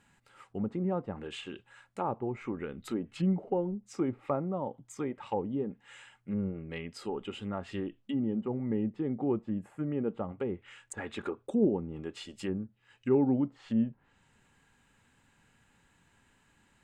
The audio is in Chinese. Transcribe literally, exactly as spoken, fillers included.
我们今天要讲的是大多数人最惊慌、最烦恼、最讨厌，嗯，没错，就是那些一年中没见过几次面的长辈，在这个过年的期间，犹如其